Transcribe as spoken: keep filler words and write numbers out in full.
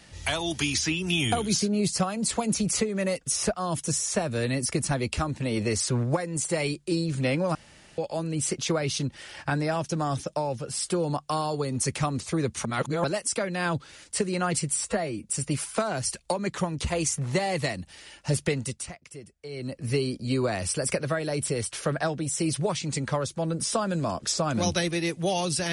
L B C News. L B C News time, twenty-two minutes after seven. It's good to have your company this Wednesday evening. Well, on the situation and the aftermath of Storm Arwen to come through the program. Let's go now to the United States, as the first Omicron case there then has been detected in the U S. Let's get the very latest from L B C's Washington correspondent Simon Marks. Simon. Well, David, it was...